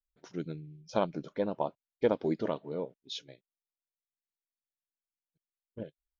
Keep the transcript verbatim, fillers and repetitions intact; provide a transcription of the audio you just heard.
부르는 사람들도 꽤나, 마, 꽤나 보이더라고요, 요즘에. 네.